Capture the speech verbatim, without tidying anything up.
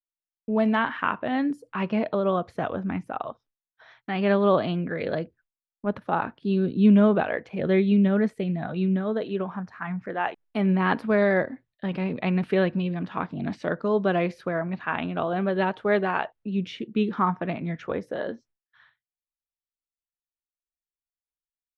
When that happens, I get a little upset with myself, and I get a little angry, like, "What the fuck? You you know better, Taylor. You know to say no. You know that you don't have time for that." And that's where, like, I I feel like maybe I'm talking in a circle, but I swear I'm tying it all in, but that's where that you ch be confident in your choices.